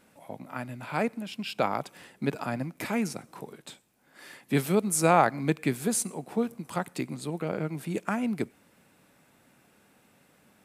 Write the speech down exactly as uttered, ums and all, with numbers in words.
einen heidnischen Staat mit einem Kaiserkult. Wir würden sagen, mit gewissen okkulten Praktiken sogar irgendwie eingebaut.